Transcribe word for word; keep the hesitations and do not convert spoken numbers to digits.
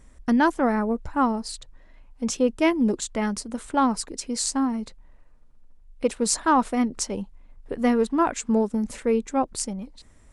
Another hour passed, and he again looked down to the flask at his side. It was half empty, but there was much more than three drops in it.